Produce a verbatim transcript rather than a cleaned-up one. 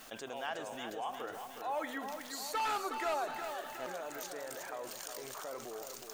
And that is the Whopper. Oh, you son of a gun! I don't understand how incredible